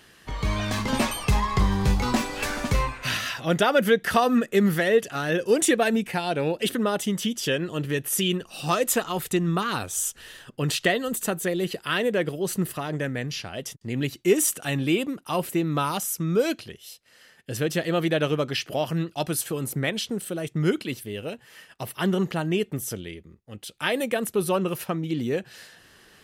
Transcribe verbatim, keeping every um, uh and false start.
Und damit willkommen im Weltall und hier bei Mikado. Ich bin Martin Tietjen und wir ziehen heute auf den Mars und stellen uns tatsächlich eine der großen Fragen der Menschheit, nämlich ist ein Leben auf dem Mars möglich? Es wird ja immer wieder darüber gesprochen, ob es für uns Menschen vielleicht möglich wäre, auf anderen Planeten zu leben. Und eine ganz besondere Familie